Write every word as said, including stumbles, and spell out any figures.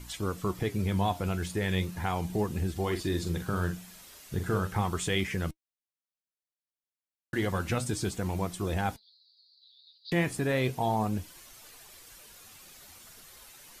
for, for picking him up and understanding how important his voice is in the current the current conversation of our justice system and what's really happening. Chance today on